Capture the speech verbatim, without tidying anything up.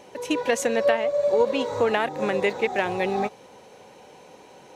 अच्छी प्रसन्नता है, वो भी कोणार्क मंदिर के प्रांगण में।